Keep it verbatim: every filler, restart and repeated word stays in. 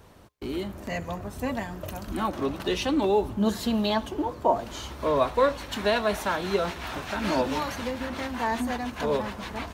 E... é bom pra cerâmica. Não, o produto deixa novo. No cimento não pode. Ó, a cor que tiver vai sair, ó. Vai ficar nova. Nossa, deixa eu tentar a cerâmica.